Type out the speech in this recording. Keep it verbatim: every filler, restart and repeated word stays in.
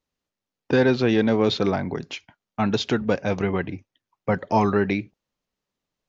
There is a universal language, understood by everybody, but already